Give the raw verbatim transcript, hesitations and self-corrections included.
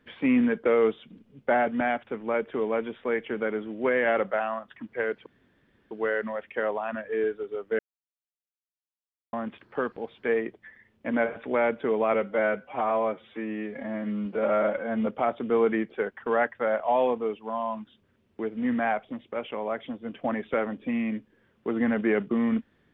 seen that those bad maps have led to a legislature that is way out of balance compared to where North Carolina is as a very balanced purple state, and that's led to a lot of bad policy and uh, and the possibility to correct that, all of those wrongs with new maps and special elections in twenty seventeen was going to be a boon